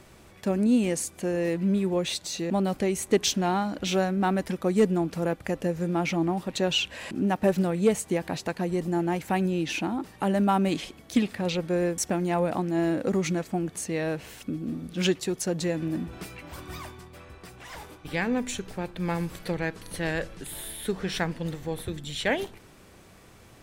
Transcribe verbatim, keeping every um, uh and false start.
To nie jest miłość monoteistyczna, że mamy tylko jedną torebkę, tę wymarzoną, chociaż na pewno jest jakaś taka jedna najfajniejsza, ale mamy ich kilka, żeby spełniały one różne funkcje w życiu codziennym. Ja na przykład mam w torebce suchy szampon do włosów dzisiaj.